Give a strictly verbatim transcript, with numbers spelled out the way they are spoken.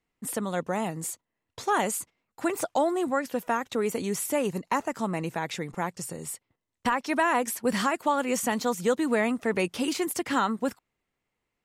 similar brands. Plus, Quince only works with factories that use safe and ethical manufacturing practices. Pack your bags with high-quality essentials you'll be wearing for vacations to come with